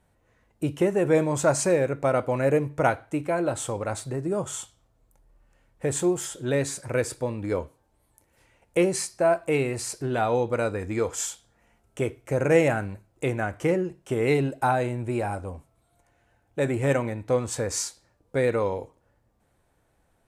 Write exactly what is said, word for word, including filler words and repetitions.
¿Y qué debemos hacer para poner en práctica las obras de Dios? Jesús les respondió: Esta es la obra de Dios, que crean en aquel que Él ha enviado. Le dijeron entonces: Pero,